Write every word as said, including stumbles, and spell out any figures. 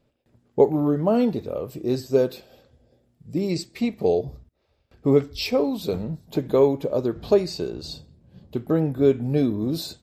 What we're reminded of is that these people who have chosen to go to other places to bring good news